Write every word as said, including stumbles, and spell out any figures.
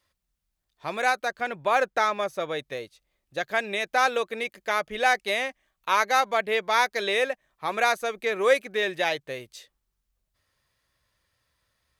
हमरा तखन बड़ तामस अबैत अछि जखन नेता लोकनिक काफिलाकेँ आगाँ बढ़ेबाक लेल हमरासभकेँ रोकि देल जाइत अछि।